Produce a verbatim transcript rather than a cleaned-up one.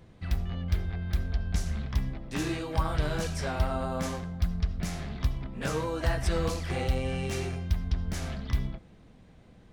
Do you wanna talk? No, that's okay.